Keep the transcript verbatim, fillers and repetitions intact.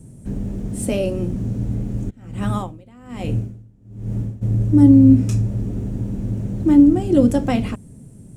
เซ็งหาทางออกไม่ได้มันมันไม่รู้จะไปทาง